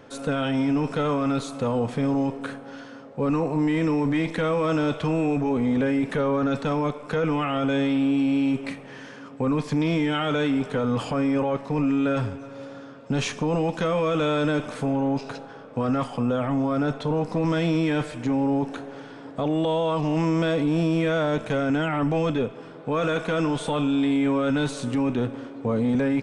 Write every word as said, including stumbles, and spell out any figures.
نستعينك ونستغفرك ونؤمن بك ونتوب إليك ونتوكل عليك ونثني عليك الخير كله، نشكرك ولا نكفرك ونخلع ونترك من يفجرك. اللهم إياك نعبد ولك نصلي ونسجد وإليك